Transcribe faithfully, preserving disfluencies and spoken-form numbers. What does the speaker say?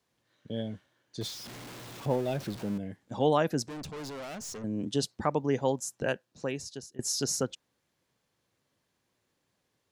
Yeah, just whole life has been there. The whole life has been Toys R Us, and just probably holds that place. Just it's just such